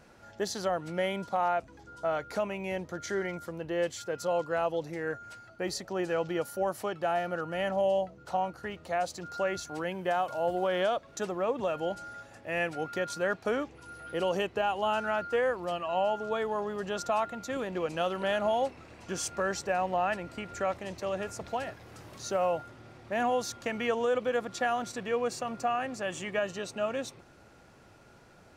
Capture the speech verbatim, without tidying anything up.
This is our main pipe uh, coming in, protruding from the ditch that's all graveled here. Basically, there'll be a four foot diameter manhole, concrete cast in place, ringed out all the way up to the road level, and we'll catch their poop. It'll hit that line right there, run all the way where we were just talking to into another manhole, disperse down line and keep trucking until it hits the plant. So manholes can be a little bit of a challenge to deal with sometimes, as you guys just noticed.